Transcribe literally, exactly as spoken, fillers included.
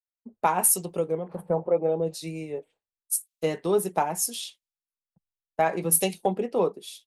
passo do programa, porque é um programa de é doze passos, tá, e você tem que cumprir todos.